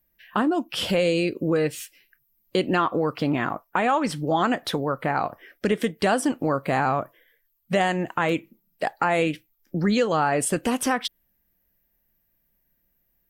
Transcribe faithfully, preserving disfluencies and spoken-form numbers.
I'm okay with it not working out. I always want it to work out. But if it doesn't work out, then I, I realize that that's actually